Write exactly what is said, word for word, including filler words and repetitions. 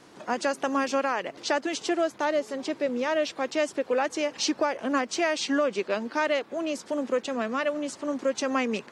această majorare. Și atunci ce rost are să începem iarăși cu aceea speculație și cu, în aceeași logică în care unii spun un procent mai mare, unii spun un procent mai mic.